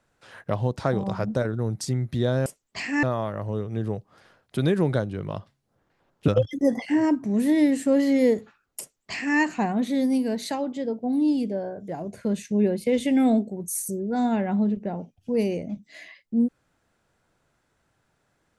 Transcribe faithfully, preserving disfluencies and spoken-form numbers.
然后它有的还哦，带着那种金边它啊，然后有那种就那种感觉嘛。是的，这个它不是说是，它好像是那个烧制的工艺的比较特殊，有些是那种古瓷的，然后就比较贵。